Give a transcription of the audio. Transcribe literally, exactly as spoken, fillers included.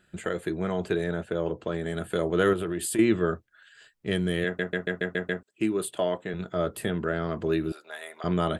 Trophy, went on to the N F L to play in the N F L. Well, there was a receiver in there. He was talking, uh, Tim Brown, I believe is his name. I'm not a